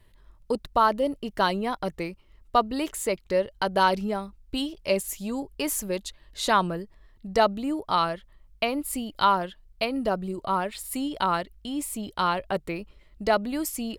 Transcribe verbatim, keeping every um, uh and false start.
ਉਤਪਾਦਨ ਇਕਾਈਆਂ ਅਤੇ ਪਬਲਿਕ ਸੈਕਟਰ ਅਦਾਰਿਆਂ ਪੀ ਐੱਸ ਯੂ ਇਸ ਵਿੱਚ ਸ਼ਾਮਲ W R, N C R, N W R, C R E C R ਅਤੇ ਡਬਲਿਊ ਸੀ